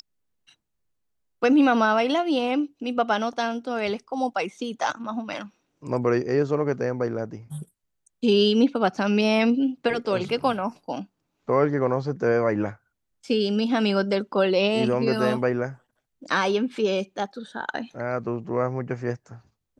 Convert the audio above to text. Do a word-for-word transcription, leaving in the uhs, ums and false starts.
Pues mi mamá baila bien, mi papá no tanto, él es como paisita, más o menos. No, pero ellos son los que te deben bailar a ti. Sí, mis papás también, pero todo el que Eso. conozco. Todo el que conoce te debe bailar. Sí, mis amigos del ¿Y dónde te deben colegio, bailar? hay en fiestas, tú sabes. Ah, tú, tú vas mucho a fiesta.